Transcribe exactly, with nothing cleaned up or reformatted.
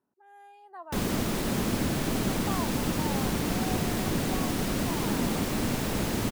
ไม่แต่แบบ